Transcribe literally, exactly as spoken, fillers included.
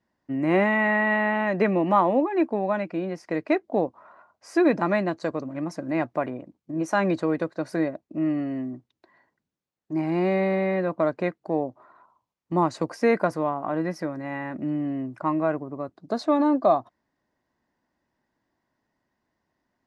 ねえ、でも、ま、オーガニックオーガニックいいんですけど、結構すぐダメになっちゃうこともありますよね、やっぱり。にさんにち置いとくとすぐうん。ねえ、だから結構、まあ、食生活はあれですよね、うん、考えることがあって、私はなんか